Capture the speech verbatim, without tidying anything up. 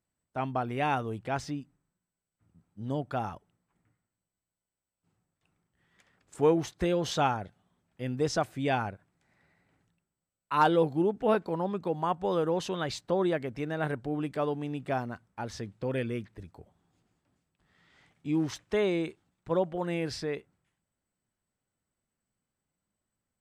tambaleado y casi knockout fue usted osar en desafiar a los grupos económicos más poderosos en la historia que tiene la República Dominicana al sector eléctrico. Y usted proponerse